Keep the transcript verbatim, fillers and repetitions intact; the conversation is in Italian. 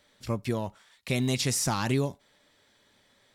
proprio che è necessario.